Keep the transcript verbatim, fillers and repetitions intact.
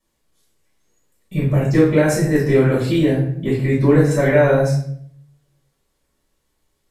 Impartió clases de teología y escrituras sagradas.